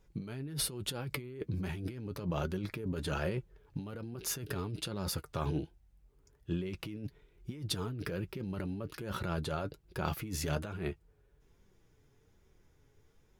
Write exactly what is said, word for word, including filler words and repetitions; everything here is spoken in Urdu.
میں نے سوچا کہ مہنگے متبادل کے بجائے مرمت سے کام چلا سکتا ہوں، لیکن یہ جان کر کہ مرمت کے اخراجات کافی زیادہ ہیں